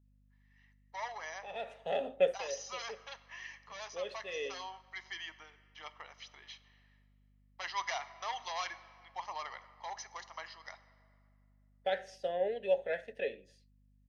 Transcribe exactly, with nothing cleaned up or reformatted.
Qual é a sua, qual é a sua facção preferida de Warcraft três? Pra jogar, não lore, não importa lore agora. Qual que você gosta mais de jogar? Facção de Warcraft três.